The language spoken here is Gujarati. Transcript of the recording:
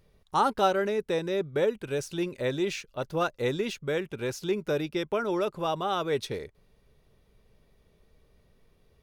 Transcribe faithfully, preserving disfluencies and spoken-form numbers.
આ કારણે તેને બેલ્ટ રેસલિંગ એલિશ અથવા એલિશ બેલ્ટ રેસલિંગ તરીકે પણ ઓળખવામાં આવે છે.